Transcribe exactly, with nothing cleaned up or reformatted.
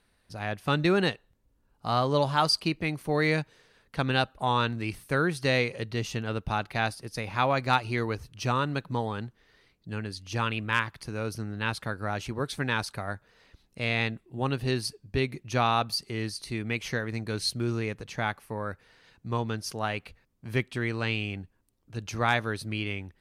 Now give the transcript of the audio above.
I had fun doing it. A little housekeeping for you. Coming up on the Thursday edition of the podcast, it's a How I Got Here with John McMullen, known as Johnny Mac to those in the NASCAR garage. He works for NASCAR, and one of his big jobs is to make sure everything goes smoothly at the track for moments like Victory Lane, the drivers' meeting,